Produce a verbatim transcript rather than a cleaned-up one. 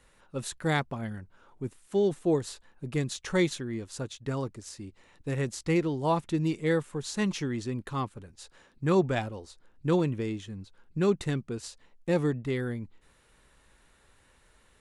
of scrap iron with full force against tracery of such delicacy that had stayed aloft in the air for centuries in confidence, no battles, no invasions, no tempests ever daring